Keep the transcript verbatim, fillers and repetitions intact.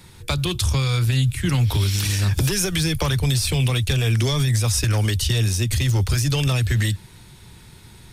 Pas d'autres euh, véhicules en cause. Désabusées par les conditions dans lesquelles elles doivent exercer leur métier, elles écrivent au président de la République.